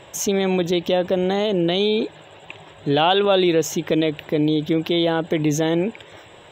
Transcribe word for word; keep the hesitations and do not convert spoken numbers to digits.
इसी में मुझे क्या करना है, नई लाल वाली रस्सी कनेक्ट करनी है, क्योंकि यहाँ पे डिज़ाइन